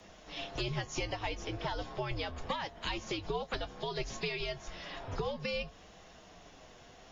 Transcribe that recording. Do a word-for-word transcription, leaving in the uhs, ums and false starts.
in Hacienda Heights in California. But I say go for the full experience. Go big.